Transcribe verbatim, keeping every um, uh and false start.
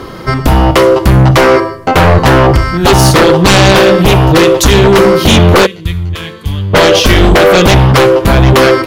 This old man, he played too. He played knick-knack on my shoe with a knick-knack, paddywhack.